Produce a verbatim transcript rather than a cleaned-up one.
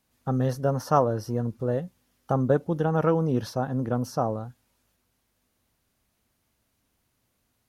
A més d'en sales i en ple, també podran reunir-se en gran sala.